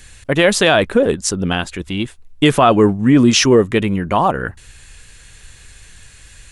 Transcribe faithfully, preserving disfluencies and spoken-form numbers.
I dare say I could, said the Master Thief, if I were really sure of getting your daughter.